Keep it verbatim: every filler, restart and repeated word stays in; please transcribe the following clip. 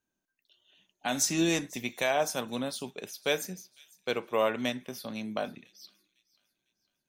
Han sido identificadas algunas subespecies, pero probablemente son inválidas.